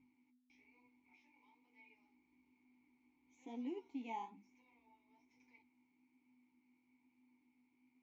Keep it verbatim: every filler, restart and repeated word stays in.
салют я